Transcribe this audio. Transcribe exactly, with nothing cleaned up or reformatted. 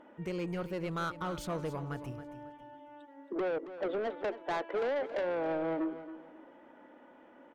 De l'enyor de demà al sol de bon matí. Bé, és un espectacle eh,